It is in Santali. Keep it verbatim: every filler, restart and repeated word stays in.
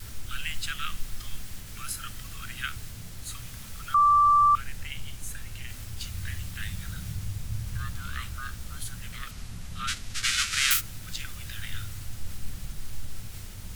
ᱟᱞᱮ ᱪᱟᱞᱟᱜ ᱚᱠᱛᱚ ᱵᱟᱥ ᱨᱟᱹᱯᱩᱫᱚᱜ ᱨᱮᱭᱟᱜ ᱥᱚᱢᱵᱷᱚᱵᱚᱱᱟ ᱵᱟᱨᱮᱛᱮ ᱤᱧ ᱥᱟᱹᱨᱤᱜᱮ ᱪᱤᱱᱛᱟᱹᱨᱤᱧ ᱛᱟᱦᱮᱸ ᱠᱟᱱᱟ᱾ ᱱᱚᱣᱟ ᱫᱚ ᱟᱢᱟᱜ ᱚᱥᱩᱵᱤᱫᱷᱟ ᱟᱨ ᱵᱤᱞᱚᱢ ᱨᱮᱭᱟᱜ ᱚᱡᱮ ᱦᱩᱭ ᱫᱟᱲᱮᱭᱟᱜᱼᱟ᱾